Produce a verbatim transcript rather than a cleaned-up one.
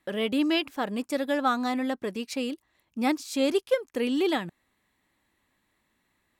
Readymade ഫർണിച്ചറുകൾ വാങ്ങാനുള്ള പ്രതീക്ഷയിൽ ഞാൻ ശരിക്കും ത്രില്ലിലാണ്.